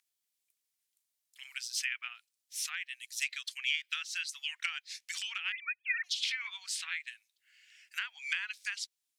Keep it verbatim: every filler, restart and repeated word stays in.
And what does it say about Sidon? Ezekiel twenty-eight, thus says the Lord God, behold, I am against you, O Sidon, and I will manifest